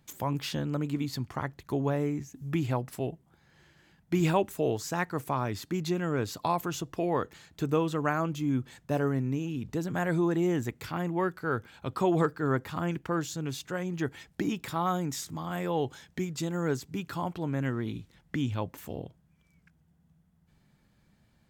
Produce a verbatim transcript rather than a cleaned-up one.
function. Let me give you some practical ways. Be helpful. Be helpful, sacrifice, be generous, offer support to those around you that are in need. Doesn't matter who it is, a kind worker, a coworker, a kind person, a stranger. Be kind, smile, be generous, be complimentary, be helpful.